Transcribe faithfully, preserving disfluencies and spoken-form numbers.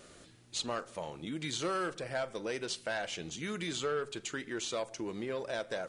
smartphone. You deserve to have the latest fashions. You deserve to treat yourself to a meal at that